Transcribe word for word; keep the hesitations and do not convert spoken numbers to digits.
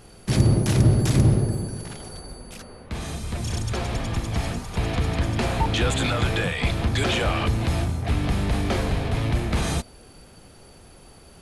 Just another day. Good job.